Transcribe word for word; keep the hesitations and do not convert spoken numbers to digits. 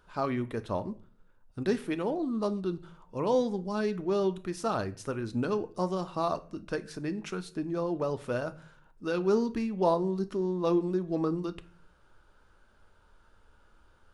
how you get on, and if in all London or all the wide world besides there is no other heart that takes an interest in your welfare, there will be one little lonely woman that